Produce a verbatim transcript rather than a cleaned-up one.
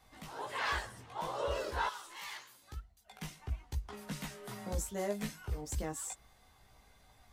On se lève et on se casse.